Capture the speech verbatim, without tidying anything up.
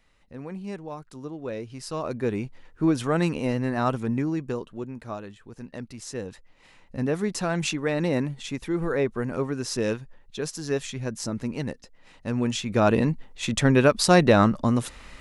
And when he had walked a little way, he saw a goody, who was running in and out of a newly built wooden cottage with an empty sieve. And every time she ran in, she threw her apron over the sieve, just as if she had something in it. And when she got in, she turned it upside down on the floor.